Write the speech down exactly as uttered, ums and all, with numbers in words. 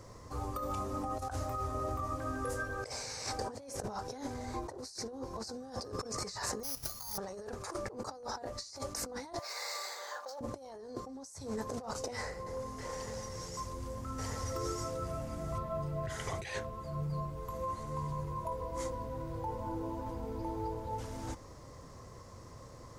Da vi reiste tilbake til Oslo, og så møter du politisjefen din, avlegger du rapport om hva du har sett for noe her, og så ber hun om å sende deg tilbake. Ok.